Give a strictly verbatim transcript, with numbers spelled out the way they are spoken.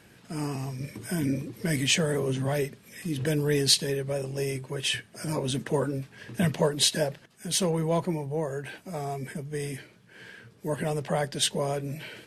um, and making sure it was right. He's been reinstated by the league, which I thought was important, an important step. And so we welcome him aboard. Um, he'll be working on the practice squad and